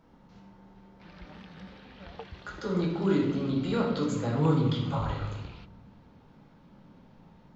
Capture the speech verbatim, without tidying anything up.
Кто не курит и не пьет, тот здоровенький помрет.